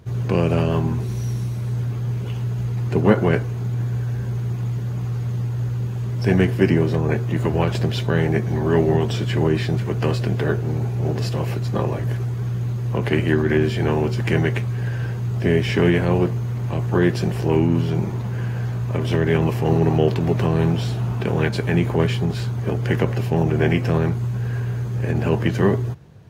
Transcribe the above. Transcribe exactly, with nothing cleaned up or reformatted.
But um, the Wet Wet, they make videos on it. You can watch them spraying it in real world situations with dust and dirt and all the stuff. It's not like, okay, here it is, you know, it's a gimmick. They show you how it operates and flows, and I was already on the phone with him multiple times. They'll answer any questions. He'll pick up the phone at any time and help you through it.